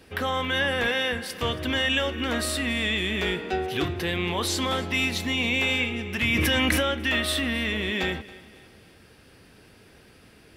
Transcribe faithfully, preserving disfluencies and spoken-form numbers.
Ka me stot me lot në sy, lutem mos ma digjni dritën këta dy sy.